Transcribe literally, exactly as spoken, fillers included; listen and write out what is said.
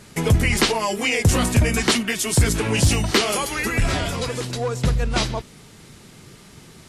A peace bond, we ain't trusting in the judicial system, we shoot guns. One of the boys recognize my